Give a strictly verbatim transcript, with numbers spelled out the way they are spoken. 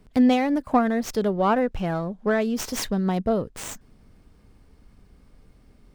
and there in the corner stood a water pail where I used to swim my boats.